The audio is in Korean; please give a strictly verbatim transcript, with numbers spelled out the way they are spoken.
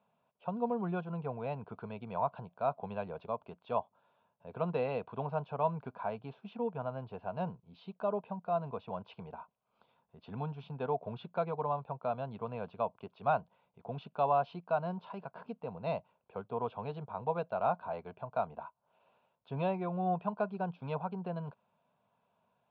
현금을 물려주는 경우엔 그 금액이 명확하니까 고민할 여지가 없겠죠. 그런데 부동산처럼 그 가액이 수시로 변하는 재산은 이 시가로 평가하는 것이 원칙입니다. 질문 주신 대로 공시 가격으로만 평가하면 이론의 여지가 없겠지만 공시가와 시가는 차이가 크기 때문에 별도로 정해진 방법에 따라 가액을 평가합니다. 증여의 경우 평가기간 중에 확인되는